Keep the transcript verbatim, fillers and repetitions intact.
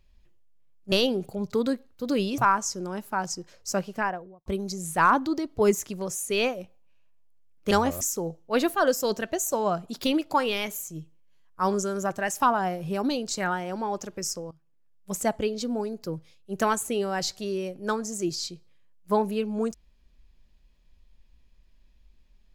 Nem com tudo, tudo isso, fácil, não é fácil. Só que, cara, o aprendizado depois que você tem, não é fácil. Hoje eu falo, eu sou outra pessoa. E quem me conhece há uns anos atrás fala, é, realmente, ela é uma outra pessoa. Você aprende muito. Então, assim, eu acho que não desiste. Vão vir muito